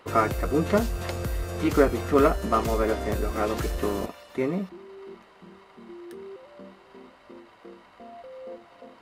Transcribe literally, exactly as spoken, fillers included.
a esta punta y con la pistola vamos a ver los grados que esto tiene.